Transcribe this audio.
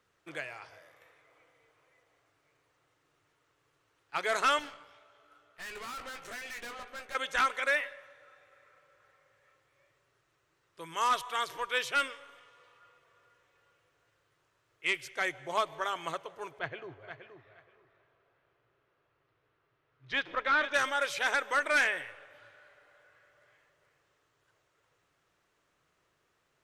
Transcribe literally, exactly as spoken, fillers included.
गया है। अगर हम एनवायरमेंट फ्रेंडली डेवलपमेंट का विचार करें तो मास ट्रांसपोर्टेशन एक का एक बहुत बड़ा महत्वपूर्ण पहलू है। जिस प्रकार से हमारे शहर बढ़ रहे हैं,